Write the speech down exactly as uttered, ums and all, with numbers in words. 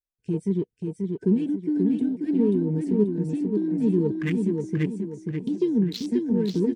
削る、削る、クメル島の浄化量を結ぶ河川トンネルを開設する。以上の施策は同